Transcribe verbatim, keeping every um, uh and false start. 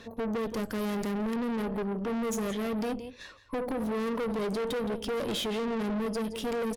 kubwa itakayoandamana na gurudumu za radi, huku viwango vya joto vikiwa ishirini na moja kila